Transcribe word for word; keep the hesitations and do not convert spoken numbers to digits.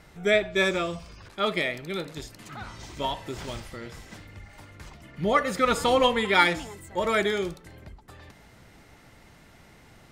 That Deadle. Okay, I'm gonna just bop this one first. Mort is gonna solo me, guys. What do I do?